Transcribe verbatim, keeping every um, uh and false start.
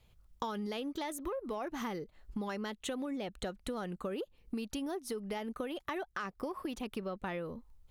Online ক্লাছবোৰ বৰ ভাল। মই মাত্ৰ মোৰ লেপটপটো অন কৰি, মিটিঙত যোগদান কৰি আৰু আকৌ শুই থাকিব পাৰোঁ।